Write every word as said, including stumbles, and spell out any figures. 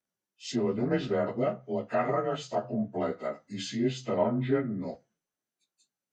Si la llum és verda, la càrrega està completa i si és taronja, no.